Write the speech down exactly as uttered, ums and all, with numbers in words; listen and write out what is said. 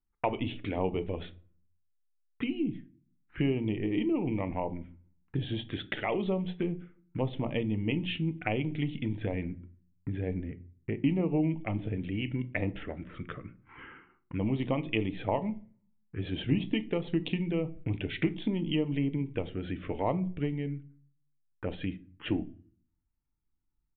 Aber ich glaube, was die für eine Erinnerung dann haben, das ist das Grausamste, was man einem Menschen eigentlich in, sein, in seine Erinnerung an sein Leben einpflanzen kann. Und da muss ich ganz ehrlich sagen, es ist wichtig, dass wir Kinder unterstützen in ihrem Leben, dass wir sie voranbringen, dass sie zu